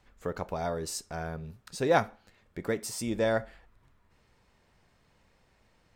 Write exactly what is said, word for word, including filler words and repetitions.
for a couple hours. Um, so yeah, it'd be great to see you there.